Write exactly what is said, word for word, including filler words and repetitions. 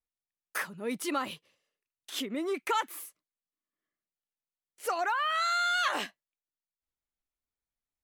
この一枚君に勝つ。ゾロー